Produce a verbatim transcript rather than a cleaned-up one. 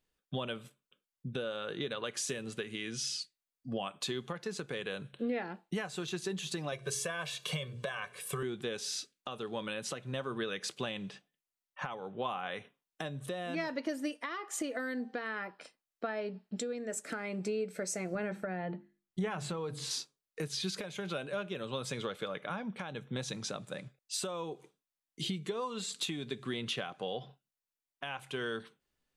one of the, you know, like sins that he's want to participate in. Yeah. Yeah. So it's just interesting. Like the sash came back through this other woman. It's like never really explained how or why. And then. Yeah, because the axe he earned back by doing this kind deed for Saint Winifred. Yeah. So it's, it's just kind of strange. And again, it was one of those things where I feel like I'm kind of missing something. So he goes to the Green Chapel after